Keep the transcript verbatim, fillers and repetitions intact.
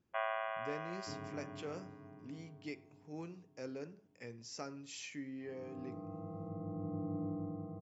Denise Fletcher, Lee Geck Hoon Ellen and Sun Xueling